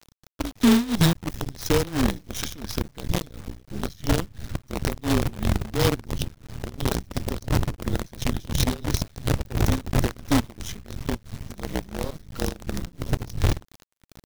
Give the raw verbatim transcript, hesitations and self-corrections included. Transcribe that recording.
y profundizar el proceso de cercanía con la población, tratando de reinventarnos con las distintas organizaciones sociales a partir del conocimiento de la realidad en cada uno de los lugares.